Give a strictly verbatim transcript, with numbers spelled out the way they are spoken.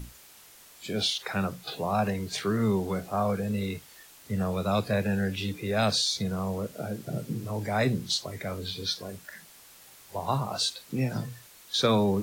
just kind of plodding through without any, you know, without that inner G P S, you know, I, I, no guidance. Like I was just like lost. Yeah. So